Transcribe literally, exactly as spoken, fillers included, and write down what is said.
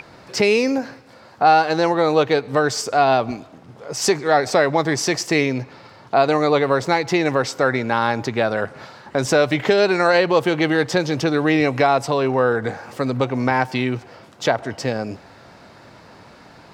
eighteen, uh, and then we're going to look at verse, um, six, sorry, one through sixteen. Uh, then we're going to look at verse nineteen and verse thirty-nine together. And so if you could and are able, if you'll give your attention to the reading of God's holy word from the book of Matthew, chapter ten.